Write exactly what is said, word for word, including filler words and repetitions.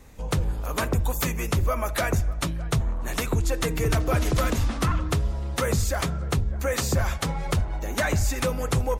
Abantu kufibi niva makadi nali kuchetekera bali bali pressure pressure yaisilo mutu mo